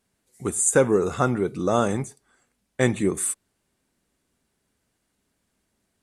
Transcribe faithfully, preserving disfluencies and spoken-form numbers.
with several hundred lines, and you'll